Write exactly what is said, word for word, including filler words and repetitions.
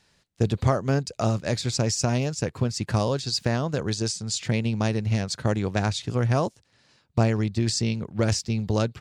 The Department of Exercise Science at Quincy College has found that resistance training might enhance cardiovascular health by reducing resting blood